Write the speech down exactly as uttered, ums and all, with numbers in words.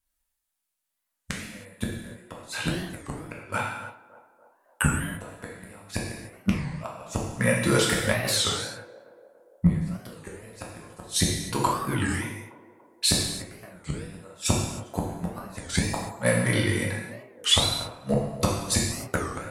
Meidän työskennessä. Sittuka yli. Se sukkumaiseksi kumeen villiin. Saada muuttaa sitten